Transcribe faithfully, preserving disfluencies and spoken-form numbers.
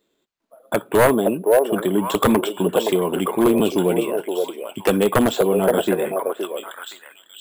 Actualment s'utilitza com a explotació agrícola i masoveria, i també com a segona residència.